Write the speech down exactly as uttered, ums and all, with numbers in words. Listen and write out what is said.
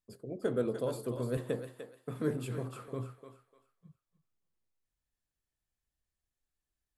Comunque è bello tosto come, come gioco.